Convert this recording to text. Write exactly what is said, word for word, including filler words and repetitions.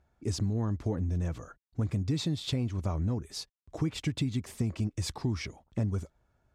is more important than ever. When conditions change without notice, quick strategic thinking is crucial. And with